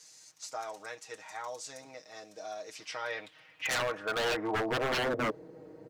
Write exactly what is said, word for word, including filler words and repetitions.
style rented housing, and uh, if you try and challenge the mayor, you will literally